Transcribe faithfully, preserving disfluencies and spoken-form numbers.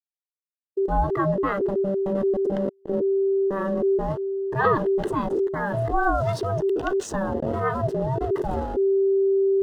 Welcome back. Um, oh, it says, uh, whoa, this one's awesome. That one's really cool.